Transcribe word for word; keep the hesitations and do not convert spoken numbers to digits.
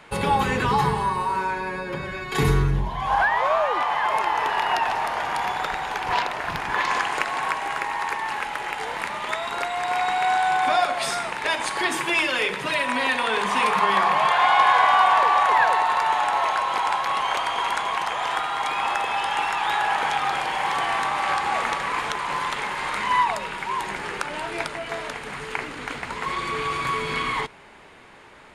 What's going on? Folks, that's Chris Thile playing mandolin and singing for you.